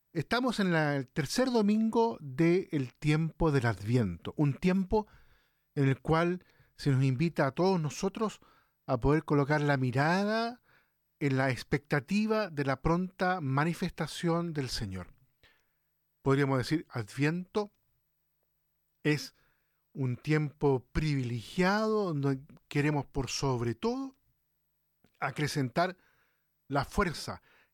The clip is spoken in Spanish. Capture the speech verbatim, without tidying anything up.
Estamos en la, el tercer domingo del tiempo del Adviento, un tiempo en el cual se nos invita a todos nosotros a poder colocar la mirada en la expectativa de la pronta manifestación del Señor. Podríamos decir, Adviento es un tiempo privilegiado donde queremos por sobre todo acrecentar la fuerza